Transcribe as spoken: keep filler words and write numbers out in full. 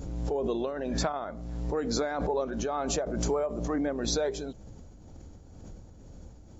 for the learning time. For example, under John chapter twelve, the three memory sections,